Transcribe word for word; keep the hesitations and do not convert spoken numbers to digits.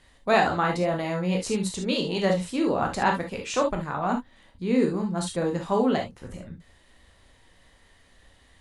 Well, my dear Naomi, it seems to me that if you are to advocate Schopenhauer, you must go the whole length with him.